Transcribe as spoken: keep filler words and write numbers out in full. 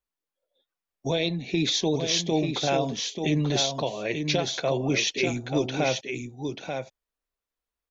When he saw when the storm clouds storm in the sky, Jacka wished he would have he would have